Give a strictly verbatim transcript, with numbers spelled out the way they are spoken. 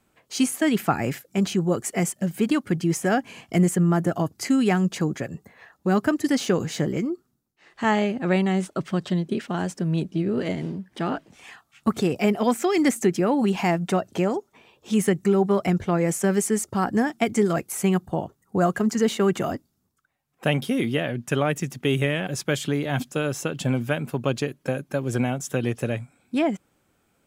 She's thirty-five and she works as a video producer and is a mother of two young children. Welcome to the show, Sherlyn. Hi, a very nice opportunity for us to meet you and George. Okay, and also in the studio, we have George Gill. He's a Global Employer Services Partner at Deloitte Singapore. Welcome to the show, George. Thank you. Yeah, delighted to be here, especially after such an eventful budget that, that was announced earlier today. Yes.